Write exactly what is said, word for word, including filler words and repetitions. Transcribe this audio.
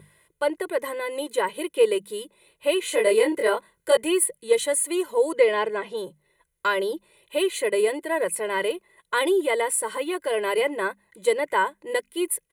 पंतप्रधानांनी जाहीर केले की हे षडयंत्र कधीच यशस्वी होऊ देणार नाही आणि हे षडयंत्र रचणारे आणि याला सहाय्य करणाऱ्यांना जनता नक्कीच